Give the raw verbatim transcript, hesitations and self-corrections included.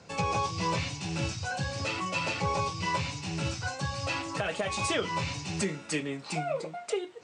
Kind of catchy too.